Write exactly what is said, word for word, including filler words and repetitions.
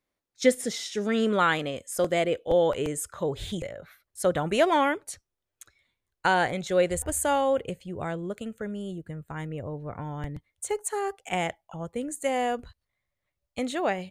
just to streamline it so that it all is cohesive. So don't be alarmed. Uh, enjoy this episode. If you are looking for me, you can find me over on TikTok at All Things Deb. Enjoy.